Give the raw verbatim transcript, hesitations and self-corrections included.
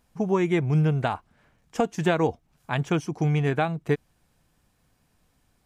후보에게 묻는다. 첫 주자로 안철수 국민의당 대